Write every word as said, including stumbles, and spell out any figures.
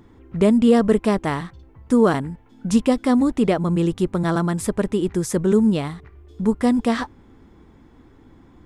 Dan dia berkata, "Tuan, jika kamu tidak memiliki pengalaman seperti itu sebelumnya, bukankah